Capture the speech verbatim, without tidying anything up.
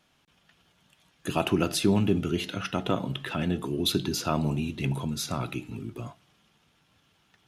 Gratulation dem Berichterstatter und keine große Disharmonie dem Kommissar gegenüber.